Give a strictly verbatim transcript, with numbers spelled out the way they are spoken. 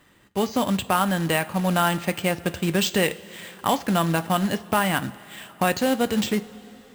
Busse und Bahnen der kommunalen Verkehrsbetriebe still. Ausgenommen davon ist Bayern. Heute wird in Schleswig